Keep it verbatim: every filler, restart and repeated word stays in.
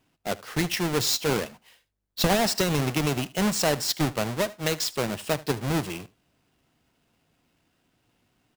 A creature was stirring. So I asked Damien to give me the inside scoop on what makes for an effective movie.